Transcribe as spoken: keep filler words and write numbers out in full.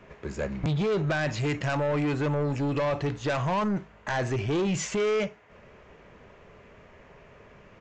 بزنیم. میگه وجه تمایز موجودات جهان از حیث